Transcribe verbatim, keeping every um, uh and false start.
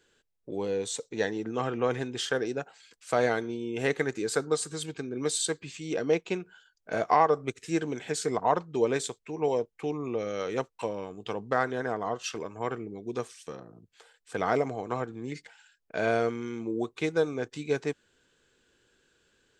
ويعني النهر اللي هو الهند الشرقي ده. فيعني هي كانت قياسات بس تثبت ان الميسيسيبي فيه اماكن آه، اعرض بكتير من حيث العرض وليس الطول. هو الطول آه، يبقى متربعا يعني على عرش الانهار اللي موجوده في في العالم، هو نهر النيل. آم، وكده النتيجه